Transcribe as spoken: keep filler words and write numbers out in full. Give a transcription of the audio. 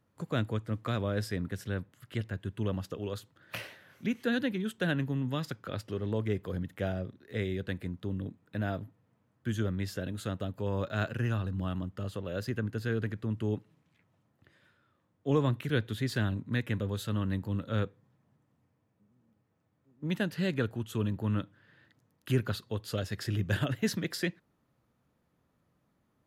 koko ajan koittanut kaivaa esiin, mikä silleen kieltäytyy tulemasta ulos. Liittyen jotenkin just tähän niin kuin vastakkainasteluiden logiikoihin, mitkä ei jotenkin tunnu enää pysyä missään, niin kuin sanotaanko ää, reaalimaailman tasolla. Ja siitä, mitä se jotenkin tuntuu olevan kirjoittu sisään, melkeinpä voisi sanoa, niin kuin, ö, mitä nyt Hegel kutsuu niin kuin kirkasotsaiseksi liberalismiksi.